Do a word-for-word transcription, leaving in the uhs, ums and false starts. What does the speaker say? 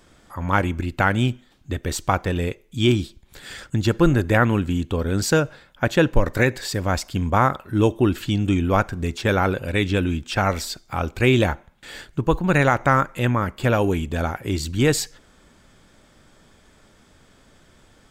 a Marii Britanii de pe spatele ei. Începând de anul viitor însă, acel portret se va schimba, locul fiindu-i luat de cel al regelui Charles al treilea. După cum relata Emma Callaway de la S B S,